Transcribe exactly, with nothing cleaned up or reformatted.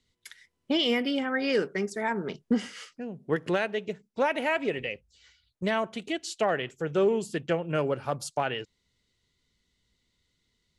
Hey, Andy, how are you? Thanks for having me. We're glad to glad to have you today. Now, to get started, for those that don't know what HubSpot is,